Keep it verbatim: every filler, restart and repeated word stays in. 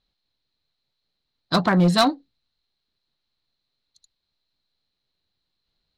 É o parmesão?